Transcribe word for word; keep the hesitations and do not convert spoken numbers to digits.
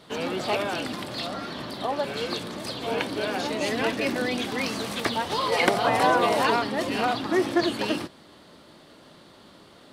Protecting all of you. They're not giving her any grief. This is my